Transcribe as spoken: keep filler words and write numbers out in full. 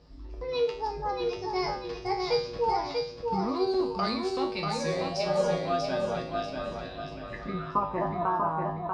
Ooh, are you fucking serious?